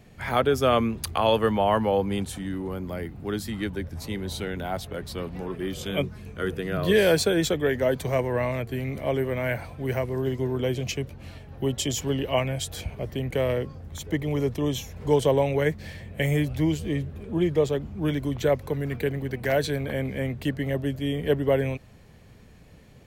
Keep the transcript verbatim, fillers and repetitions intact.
How does um, Oliver Marmol mean to you, and like what does he give like the team in certain aspects of motivation, and everything else? Yeah, I said he's a great guy to have around. I think Oliver and I, we have a really good relationship, which is really honest. I think uh, speaking with the truth goes a long way, and he does he really does a really good job communicating with the guys and, and, and keeping everything everybody on.